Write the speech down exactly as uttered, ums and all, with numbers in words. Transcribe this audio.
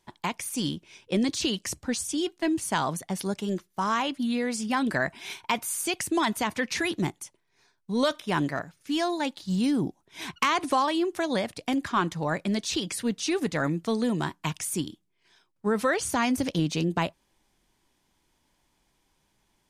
X C in the cheeks perceived themselves as looking five years younger at six months after treatment. Look younger. Feel like you. Add volume for lift and contour in the cheeks with Juvederm Voluma X C. Reverse signs of aging by